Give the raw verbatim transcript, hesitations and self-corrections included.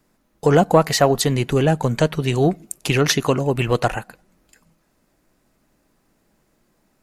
Holakoak ezagutzen dituela kontatu digu kirol psikologo bilbotarrak.